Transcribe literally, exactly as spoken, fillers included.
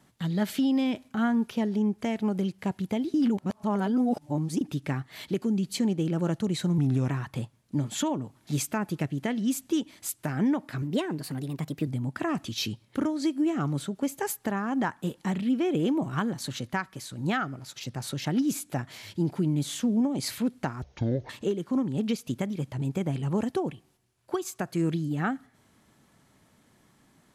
Alla fine, anche all'interno del capitalismo, le condizioni dei lavoratori sono migliorate. Non solo, gli stati capitalisti stanno cambiando, sono diventati più democratici. Proseguiamo su questa strada e arriveremo alla società che sogniamo, la società socialista, in cui nessuno è sfruttato e l'economia è gestita direttamente dai lavoratori. Questa teoria